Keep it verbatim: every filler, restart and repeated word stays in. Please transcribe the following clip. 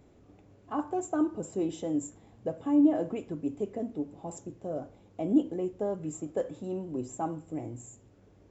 after some persuasions the pioneer agreed to be taken to hospital and Nick later visited him with some friends